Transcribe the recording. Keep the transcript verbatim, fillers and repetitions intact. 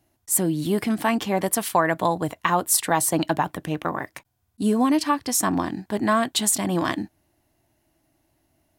so you can find care that's affordable without stressing about the paperwork. You want to talk to someone, but not just anyone.